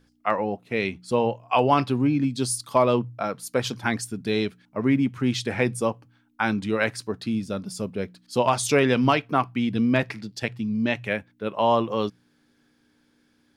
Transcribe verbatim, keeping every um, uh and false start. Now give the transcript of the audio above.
are okay. So I want to really just call out a special thanks to Dave. I really appreciate the heads up and your expertise on the subject. So Australia might not be the metal detecting mecca that all us